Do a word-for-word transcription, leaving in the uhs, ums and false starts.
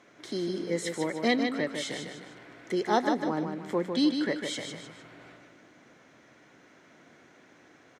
key is for encryption, the other one for decryption.